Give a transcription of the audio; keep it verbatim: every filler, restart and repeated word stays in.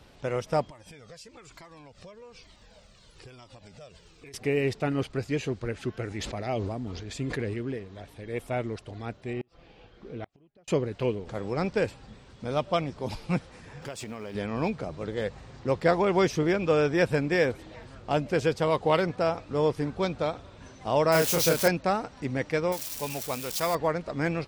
Pero está parecido, casi más caro en los pueblos que en la capital. Es que están los precios súper super disparados, vamos, es increíble. Las cerezas, los tomates, la fruta sobre todo. ¿Carburantes? Me da pánico. Casi no le lleno nunca, porque lo que hago es voy subiendo de diez en diez. Antes echaba cuarenta, luego cincuenta, ahora he hecho setenta y me quedo como cuando echaba cuarenta, menos